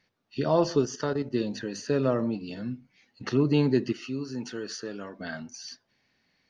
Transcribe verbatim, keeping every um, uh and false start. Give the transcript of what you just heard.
He also studied the interstellar medium, including the diffuse interstellar bands.